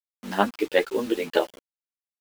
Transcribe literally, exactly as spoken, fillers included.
Handgepäck unbedingt darum.